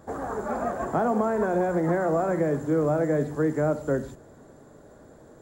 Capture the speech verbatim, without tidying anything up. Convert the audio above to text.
I don't mind not having hair. A lot of guys do. A lot of guys freak out, start